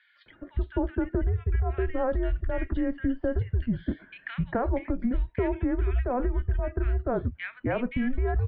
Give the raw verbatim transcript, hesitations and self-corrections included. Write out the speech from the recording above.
ఇంకా ఒక glimpse of కేవలం టాలీవుడ్ మాత్రమే కాదు, యావత్ ఇండియాను